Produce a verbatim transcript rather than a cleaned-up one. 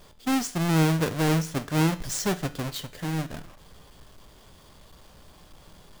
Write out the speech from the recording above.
He's the man that runs the Grand Pacific in Chicago.